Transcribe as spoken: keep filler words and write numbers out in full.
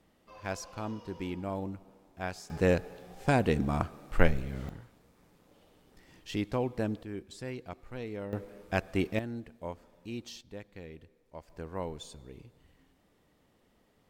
has come to be known as the Fatima prayer. She told them to say a prayer at the end of each decade of the Rosary.